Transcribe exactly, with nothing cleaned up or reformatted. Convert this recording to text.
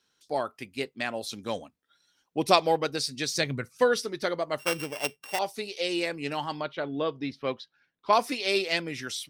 spark to get Matt Olson going. We'll talk more about this in just a second. But first, let me talk about my friends over at Coffee A M. You know how much I love these folks. Coffee A M is your